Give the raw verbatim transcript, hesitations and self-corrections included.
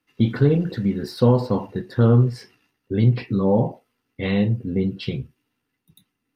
He claimed to be the source of the terms "lynch law" and "lynching".